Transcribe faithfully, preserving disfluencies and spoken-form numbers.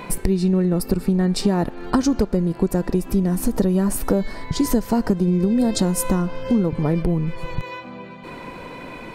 Sprijinul nostru financiar ajută pe micuța Cristina să trăiască și să facă din lumea aceasta un loc mai bun.